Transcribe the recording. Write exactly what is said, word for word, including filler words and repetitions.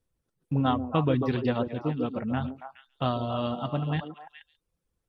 mengapa banjir Jakarta itu nggak pernah uh, apa namanya